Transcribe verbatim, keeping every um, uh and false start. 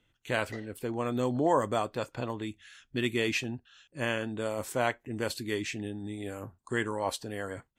Catherine, if they want to know more about death penalty mitigation and uh, fact investigation in the uh, greater Austin area.